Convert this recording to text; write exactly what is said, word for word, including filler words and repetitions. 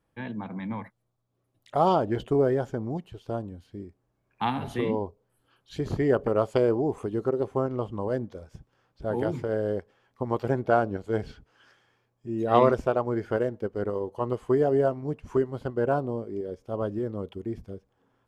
del Mar Menor. Ah, yo estuve ahí hace muchos años, sí. Ah, sí. Eso, sí, sí, ah, pero hace, uff, yo creo que fue en los noventas, o sea, que Uh, hace como treinta años de eso. Y ahora sí. estará muy diferente, pero cuando fui había mucho, fuimos en verano y estaba lleno de turistas.